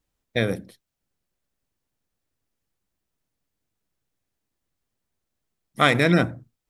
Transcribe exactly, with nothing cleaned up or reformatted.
Evet. Aynen öyle.